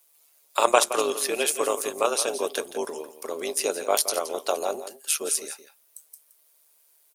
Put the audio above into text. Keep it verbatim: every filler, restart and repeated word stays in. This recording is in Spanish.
Ambas producciones fueron filmadas en Gotemburgo, provincia de Västra Götaland, Suecia.